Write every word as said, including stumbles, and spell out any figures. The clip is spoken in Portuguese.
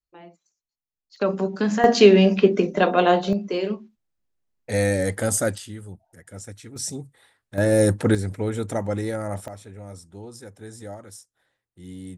Mas acho que é um pouco cansativo, hein, que tem que trabalhar o dia inteiro. É cansativo, é cansativo sim. Eh, por exemplo, hoje eu trabalhei na faixa de umas doze a treze horas, e